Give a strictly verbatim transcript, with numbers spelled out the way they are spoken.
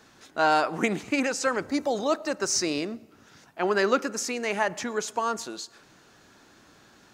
Uh, we need a sermon. People looked at the scene, and when they looked at the scene, they had two responses.